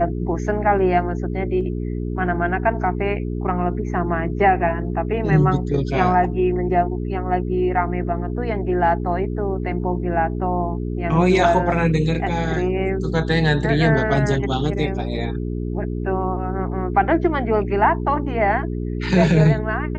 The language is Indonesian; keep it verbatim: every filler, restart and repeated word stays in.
bosen kali ya, maksudnya di mana-mana kan kafe kurang lebih sama aja kan. Tapi hmm, memang betul, yang lagi menjamu, yang lagi rame banget tuh yang gelato itu, Tempo Gelato. Yang oh iya, aku pernah dengar Kak. Itu katanya ngantrinya nggak uh, panjang banget krim. Ya Kak ya. Betul. Uh, padahal cuma jual gelato dia, nggak jual yang lain.